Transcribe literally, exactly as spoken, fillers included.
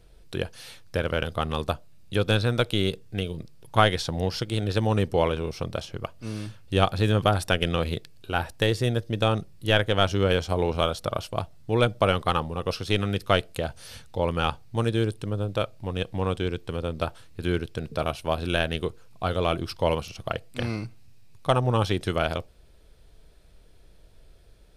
terveyden kannalta. Joten sen takia niin kuin kaikessa muussakin, niin se monipuolisuus on tässä hyvä. Mm. Ja sitten me päästäänkin noihin lähteisiin, että mitä on järkevää syödä, jos haluaa saada sitä rasvaa. Mun lemppari on kananmuna, koska siinä on niitä kaikkea kolmea monityydyttymätöntä, moni, monotyydyttymätöntä ja tyydyttynyttä rasvaa, silleen niin kuin aika lailla yksi kolmasosa kaikkea. Mm. Kananmuna on siitä hyvä ja helppo.